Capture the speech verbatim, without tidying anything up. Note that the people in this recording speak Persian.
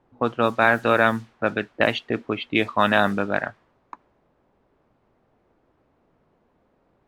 خود را بردارم و به دشت پشتی خانه‌ام ببرم.